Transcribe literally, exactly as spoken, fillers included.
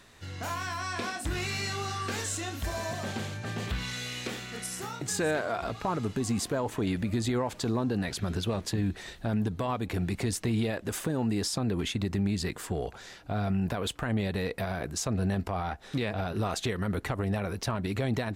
It's a, a part of a busy spell for you because you're off to London next month as well to um, the Barbican, because the uh, the film The Asunder, which you did the music for, um, that was premiered at uh, the Sunderland Empire yeah. uh, last year. I remember covering that at the time. But you're going down